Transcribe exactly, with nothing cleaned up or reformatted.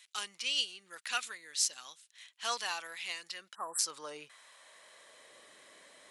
Undine, recovering herself, held out her hand impulsively.